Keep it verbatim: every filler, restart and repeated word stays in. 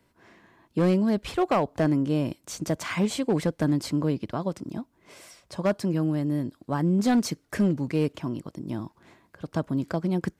여행 후에 피로가 없다는 게 진짜 잘 쉬고 오셨다는 증거이기도 하거든요. 저 같은 경우에는 완전 즉흥 무계획형이거든요. 그렇다 보니까 그냥 그때